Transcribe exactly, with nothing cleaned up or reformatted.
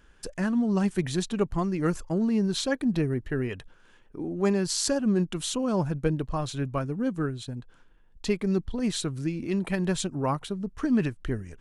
Animal life existed upon the earth only in the secondary period, when a sediment of soil had been deposited by the rivers and taken the place of the incandescent rocks of the primitive period.